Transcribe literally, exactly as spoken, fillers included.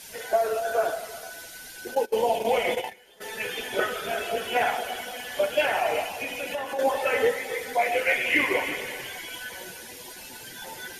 It was a long way since he represented now. But now, he's the number one lightweight fighter in Europe.